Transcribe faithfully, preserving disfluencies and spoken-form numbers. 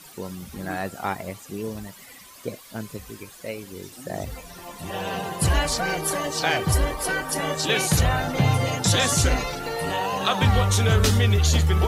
from, you know, as artists, we all want to get onto bigger stages. So hey, listen, listen. I've been watching her a minute. She's been